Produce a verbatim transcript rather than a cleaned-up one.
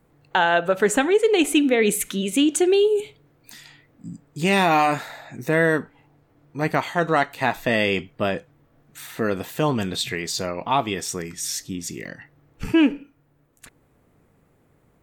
Uh, but for some reason, they seem very skeezy to me. Yeah, they're like a Hard Rock Cafe, but for the film industry, so obviously skeezier.